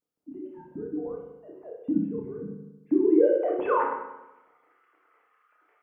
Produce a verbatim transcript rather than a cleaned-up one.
Divorced and has two children, Julia and John.